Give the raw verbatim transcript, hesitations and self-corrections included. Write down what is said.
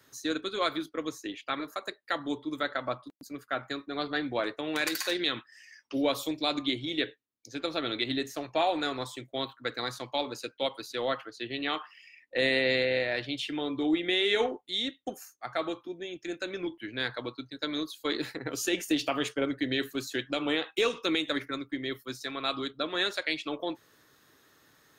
depois eu aviso pra vocês, tá? Mas o fato é que acabou tudo, vai acabar tudo, se não ficar atento, o negócio vai embora. Então era isso aí mesmo. O assunto lá do Guerrilha, vocês estão sabendo, Guerrilha de São Paulo, né? O nosso encontro que vai ter lá em São Paulo, vai ser top, vai ser ótimo, vai ser genial. É, a gente mandou o e-mail e puf, acabou tudo em trinta minutos, né? Acabou tudo em trinta minutos. Foi... Eu sei que vocês estavam esperando que o e-mail fosse oito da manhã. Eu também estava esperando que o e-mail fosse ser mandado oito da manhã, só que a gente não contou